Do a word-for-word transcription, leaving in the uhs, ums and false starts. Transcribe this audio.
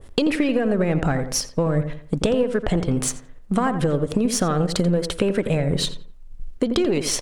Intrigue on the Ramparts, or The Day of Repentance, vaudeville with new songs to the most favorite airs. The Deuce,